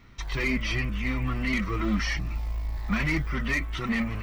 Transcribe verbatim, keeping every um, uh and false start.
stage in human evolution. Many predict an imminent